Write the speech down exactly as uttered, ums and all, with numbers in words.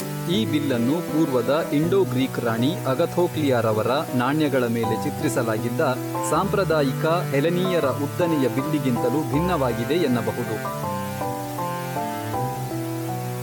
ಈ ಬಿಲ್ಲನ್ನು ಪೂರ್ವದ ಇಂಡೋ-ಗ್ರೀಕ್ ರಾಣಿ ಅಗಥೋಕ್ಲಿಯಾರವರ ನಾಣ್ಯಗಳ ಮೇಲೆ ಚಿತ್ರಿಸಲಾಗಿದ್ದ ಸಾಂಪ್ರದಾಯಿಕ ಹೆಲೆನೀಯರ ಉದ್ದನೆಯ ಬಿಲ್ಲಿಗಿಂತಲೂ ಭಿನ್ನವಾಗಿದೆ ಎನ್ನಬಹುದು.